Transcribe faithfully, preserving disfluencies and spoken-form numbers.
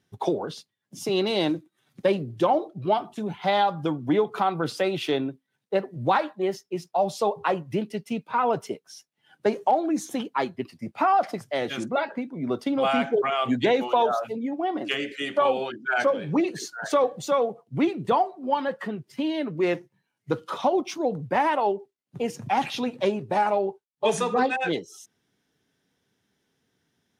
of course, C N N, they don't want to have the real conversation that whiteness is also identity politics. They only see identity politics as yes. you black people, you Latino black, people, you gay people, folks, yeah. and you women. Gay people, so, exactly. So we, exactly. so, so we don't want to contend with the cultural battle. Is actually a battle of whiteness.